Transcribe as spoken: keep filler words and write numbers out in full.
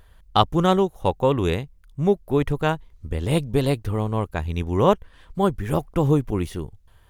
আপোনালোক সকলোৱে মোক কৈ থকা বেলেগ বেলেগ ধৰণৰ কাহিনীবোৰত মই বিৰক্ত হৈ পৰিছোঁ।